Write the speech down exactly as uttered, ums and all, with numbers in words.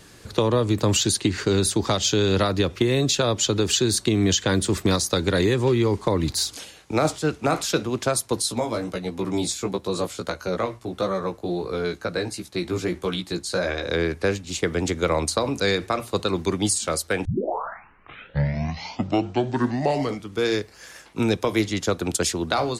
Witam wszystkich słuchaczy Radia pięć, a przede wszystkim mieszkańców miasta Grajewo i okolic. Nadszedł czas podsumowań, panie burmistrzu, bo to zawsze tak rok, półtora roku kadencji w tej dużej polityce też dzisiaj będzie gorąco. Pan w fotelu burmistrza spędzi chyba dobry moment, by powiedzieć o tym, co się udało.